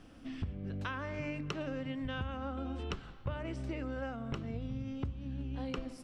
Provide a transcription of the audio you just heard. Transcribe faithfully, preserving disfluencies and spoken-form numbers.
I ain't good enough, but he still love me.